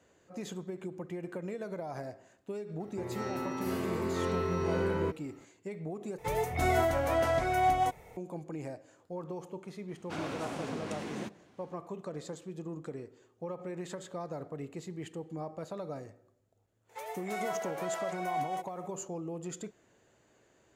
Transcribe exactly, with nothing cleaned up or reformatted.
तीस रुपये के ऊपर ट्रेड करने लग रहा है। तो एक बहुत ही अच्छी अपॉर्चुनिटी है इस स्टॉक में बाय करने की, एक बहुत ही अच्छी कंपनी है। और दोस्तों किसी भी स्टॉक में अगर आप पैसा लगाते हैं तो अपना खुद का रिसर्च भी जरूर करें और अपने रिसर्च के आधार पर ही किसी भी स्टॉक में आप पैसा लगाएं। तो ये जो स्टॉक है इसका जो नाम है वो कार्गो सोल लॉजिस्टिक